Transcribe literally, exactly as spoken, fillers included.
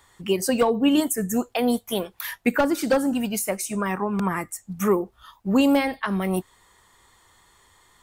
again. So you're willing to do anything, because if she doesn't give you the sex, you might run mad. Bro, women are manipulative.